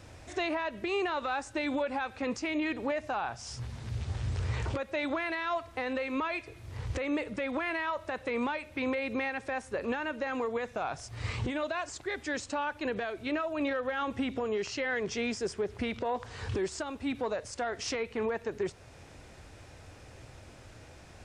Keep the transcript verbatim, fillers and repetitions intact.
If they had been of us, they would have continued with us. But they went out, and they might they they went out that they might be made manifest that none of them were with us. You know, that scripture is talking about, you know, when you're around people and you're sharing Jesus with people, there's some people that start shaking with it. There's